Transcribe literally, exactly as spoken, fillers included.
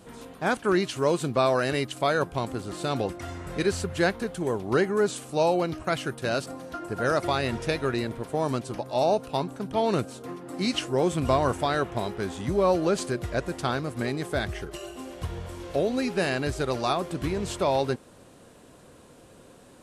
After each Rosenbauer N H fire pump is assembled, it is subjected to a rigorous flow and pressure test to verify integrity and performance of all pump components. Each Rosenbauer fire pump is U L listed at the time of manufacture. Only then is it allowed to be installed in